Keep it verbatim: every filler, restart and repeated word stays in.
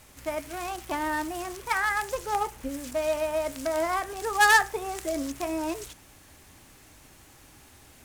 Said Frank, come in time to go to bed, but little was his intent.